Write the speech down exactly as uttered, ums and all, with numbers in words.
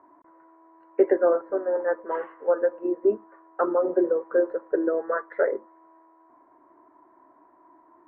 It is also known as Mount Wologisi among the locals of the Loma tribe.